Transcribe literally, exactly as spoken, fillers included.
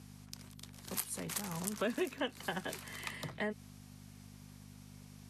upside down, but I got that. And